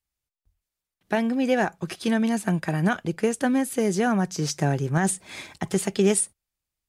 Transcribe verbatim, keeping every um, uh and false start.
番組ではお聞きの皆さんからのリクエストメッセージをお待ちしております。宛先です。